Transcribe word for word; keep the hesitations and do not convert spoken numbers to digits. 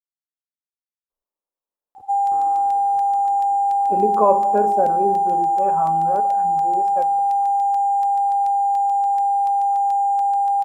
Helicopter service built a hangar and base at